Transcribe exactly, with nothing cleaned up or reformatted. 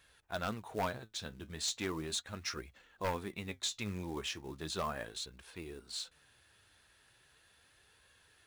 an unquiet and mysterious country of inextinguishable desires and fears.